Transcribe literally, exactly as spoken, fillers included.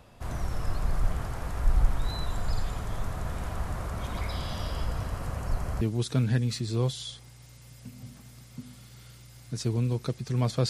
Si buscan Génesis dos, el segundo capítulo más fácil.